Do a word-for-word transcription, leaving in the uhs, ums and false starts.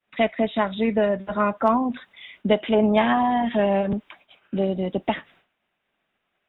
très, très chargé de, de rencontres, de plénières, euh, de, de, de participation